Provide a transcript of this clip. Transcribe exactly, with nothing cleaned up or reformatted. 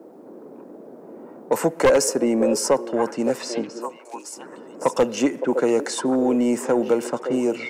وفك أسري من سطوة نفسي، فقد جئتك يكسوني ثوب الفقير.